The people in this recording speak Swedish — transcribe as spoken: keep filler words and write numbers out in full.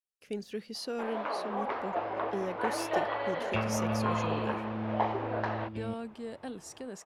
Kvinnsregissören som gick bort i augusti vid sjuttiosex års ålder. Jag älskade